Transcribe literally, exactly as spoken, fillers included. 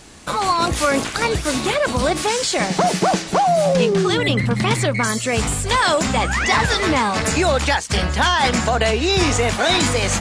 Come along for an unforgettable adventure, including Professor Von Drake's snow that doesn't melt. You're just in time for the easy freezes.